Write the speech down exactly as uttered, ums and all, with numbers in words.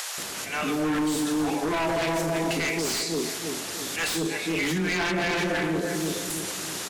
In other words, what we're always in the case. Just usually I measure